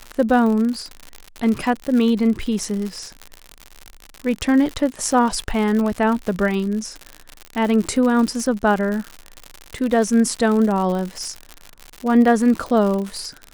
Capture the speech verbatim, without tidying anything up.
the bones, and cut the meat in pieces. Return it to the saucepan without the brains, adding two ounces of butter, two dozen stoned olives, one dozen cloves,